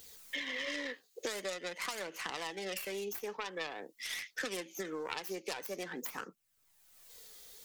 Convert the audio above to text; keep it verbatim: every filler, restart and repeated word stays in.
对对对，太有才了，那个声音切换的特别自如，而且表现力很强。